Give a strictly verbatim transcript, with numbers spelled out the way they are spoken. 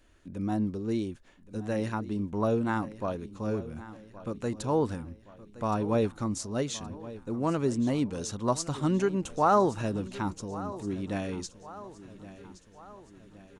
The men believe that they had been blown out by the clover, but they told him, by way of consolation, that one of his neighbors had lost one hundred twelve head of cattle in three days.